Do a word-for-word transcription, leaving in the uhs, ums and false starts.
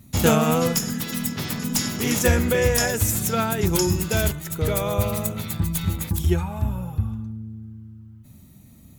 Da ist M B S zweihundert K. Ja.